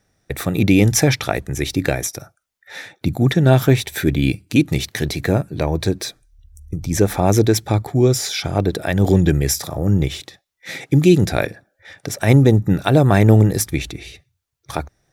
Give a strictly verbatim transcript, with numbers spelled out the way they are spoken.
Von Ideen zerstreiten sich die Geister. Die gute Nachricht für die Geht-nicht-Kritiker lautet: In dieser Phase des Parcours schadet eine Runde Misstrauen nicht. Im Gegenteil, das Einbinden aller Meinungen ist wichtig.